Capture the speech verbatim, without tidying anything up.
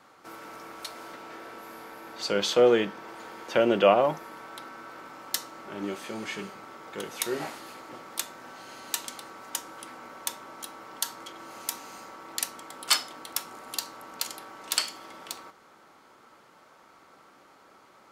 So slowly turn the dial and your film should go through.